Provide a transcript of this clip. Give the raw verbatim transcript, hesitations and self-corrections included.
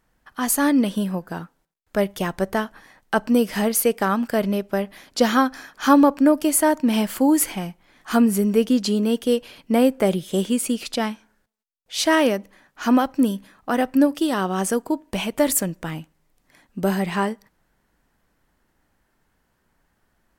आसान नहीं होगा, पर क्या पता अपने घर से काम करने पर, जहाँ हम अपनों के साथ महफूज हैं, हम जिंदगी जीने के नए तरीके ही सीख जाएं। शायद हम अपनी और अपनों की आवाज़ों को बेहतर सुन पाएं। बहरहाल